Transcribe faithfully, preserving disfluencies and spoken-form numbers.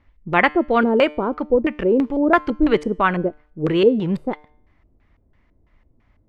வடக்க போனாலே பாக்கு போட்டு ட்ரெயின் பூரா துப்பி வச்சிருப்பானுங்க. ஒரே இம்சை.